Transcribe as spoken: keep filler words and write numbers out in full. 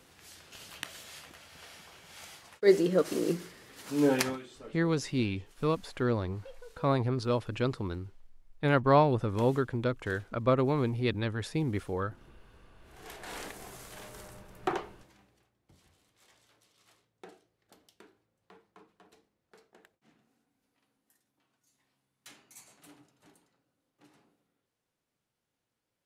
Or is he helping you? No, he always starts. Here was he, Philip Sterling, calling himself a gentleman, in a brawl with a vulgar conductor about a woman he had never seen before.